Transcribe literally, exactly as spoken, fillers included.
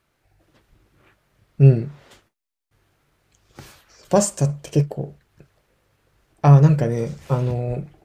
うん。パスタって結構、あ、なんかね、あの